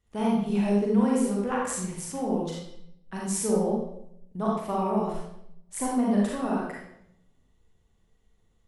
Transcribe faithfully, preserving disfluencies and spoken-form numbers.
Then he heard the noise of a blacksmith's forge, and saw, not far off, some men at work.